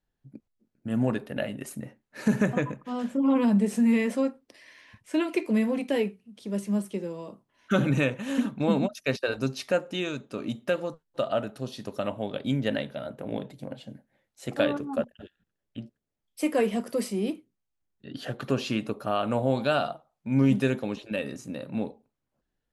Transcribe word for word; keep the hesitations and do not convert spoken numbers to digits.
メモれてないですね。ああ、そうなんですね。そう、それも結構メモりたい気はしますけど。ね、もう、もしかしたらどっちかっていうと、行ったことある都市とかの方がいいんじゃないかなって思えてきましたね。世界とかで。い世界ひゃく都市。ひゃく都市とかの方が向いてるかもしれないですね。もう、